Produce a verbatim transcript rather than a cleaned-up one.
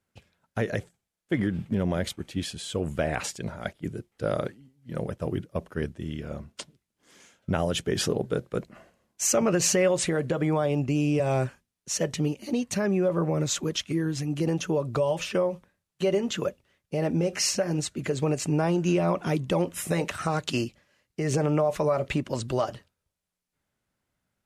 I, I figured, you know, my expertise is so vast in hockey that, uh, you know, I thought we'd upgrade the uh, knowledge base a little bit. But some of the sales here at W I N D uh, said to me, anytime you ever want to switch gears and get into a golf show, get into it. And it makes sense because when it's ninety out, I don't think hockey is in an awful lot of people's blood.